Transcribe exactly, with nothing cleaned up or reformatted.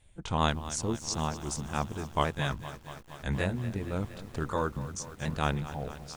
The time the south side was inhabited by them, and then they left their gardens and dining halls.